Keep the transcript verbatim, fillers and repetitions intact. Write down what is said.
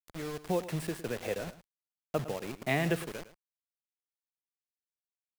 Your report consists of a header, a body and a footer.